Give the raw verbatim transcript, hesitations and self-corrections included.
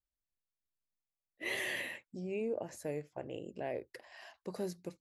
You are so funny. Like, because bef